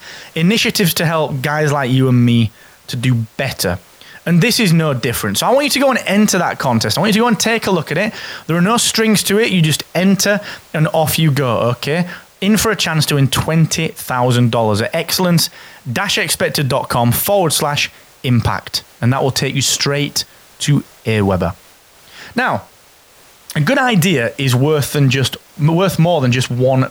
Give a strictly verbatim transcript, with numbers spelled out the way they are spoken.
Initiatives to help guys like you and me to do better. And this is no different. So I want you to go and enter that contest. I want you to go and take a look at it. There are no strings to it. You just enter and off you go, okay? In for a chance to win twenty thousand dollars at excellence dash expected dot com forward slash impact. And that will take you straight to Aweber. Now, a good idea is worth than just worth more than just one